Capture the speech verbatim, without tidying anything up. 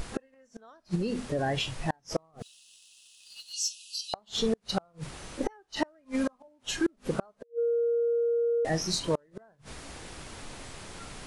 But it is not meet that I should pass on exhaustion of tongue without telling you the whole truth about the as the story runs.